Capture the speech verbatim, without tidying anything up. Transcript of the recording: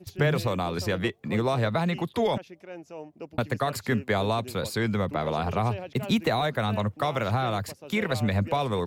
persoonallisia vi- niin lahjoja. Vähän niin kuin tuo, että kaksikymppiä on lapselle syntymäpäivälahjan raha. Et itse aikana antanut kaverille hääläksi kirvesmiehen palvelu